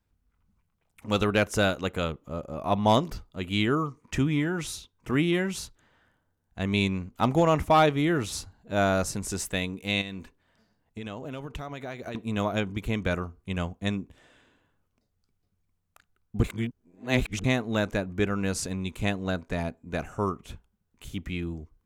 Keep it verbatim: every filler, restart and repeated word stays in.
whether that's a, like a, a a month, a year, two years, three years. I mean, I'm going on five years uh, since this thing, and you know, and over time, I, I, I you know, I became better, you know, and but you, you can't let that bitterness and you can't let that that hurt keep you